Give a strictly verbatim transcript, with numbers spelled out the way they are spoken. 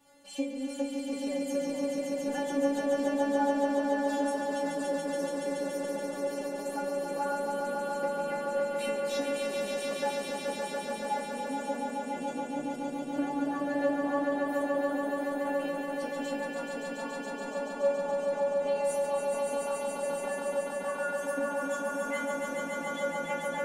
siedemset tysięcy złotych.